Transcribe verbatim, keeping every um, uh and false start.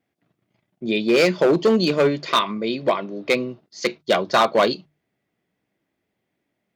爺爺好鍾意去潭尾環湖徑食油炸鬼